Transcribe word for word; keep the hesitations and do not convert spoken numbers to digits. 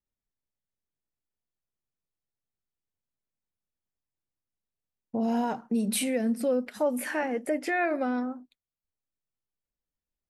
哇，你居然做泡菜在这儿吗？